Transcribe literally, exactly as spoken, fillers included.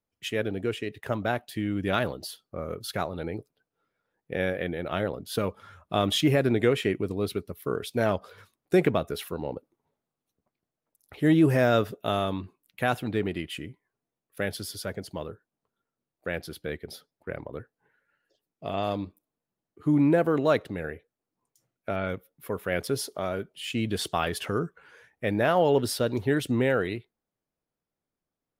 she had to negotiate to come back to the islands, uh, Scotland and England and, and, and Ireland. So um, she had to negotiate with Elizabeth the First. Now, think about this for a moment. Here you have um, Catherine de' Medici, Francis the Second's mother, Francis Bacon's grandmother, um, who never liked Mary uh, for Francis. Uh, she despised her. And now all of a sudden, here's Mary